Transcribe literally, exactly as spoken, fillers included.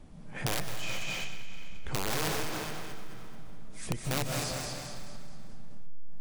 hatch, color, thickness,